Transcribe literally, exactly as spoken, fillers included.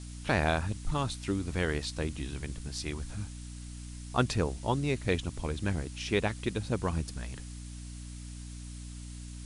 Claire had passed through the various stages of intimacy with her, until, on the occasion of Polly's marriage, she had acted as her bridesmaid.